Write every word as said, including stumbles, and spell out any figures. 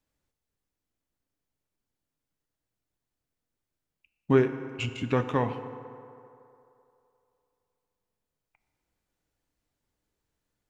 Oui, je suis d'accord.